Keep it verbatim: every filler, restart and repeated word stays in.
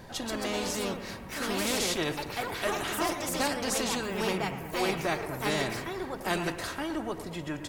Such an amazing career shift, and how that decision that you made way back then, and the kind of work that you do